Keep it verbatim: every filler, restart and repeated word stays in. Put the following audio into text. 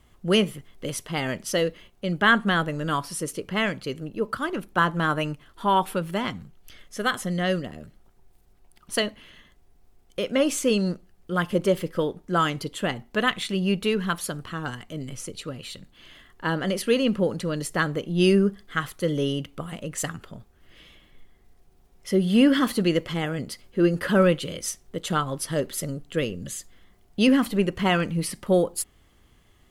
with this parent. So in bad-mouthing the narcissistic parent to them, you're kind of bad-mouthing half of them. So that's a no-no. So it may seem like a difficult line to tread, but actually you do have some power in this situation. Um, and it's really important to understand that you have to lead by example. So you have to be the parent who encourages the child's hopes and dreams. You have to be the parent who supports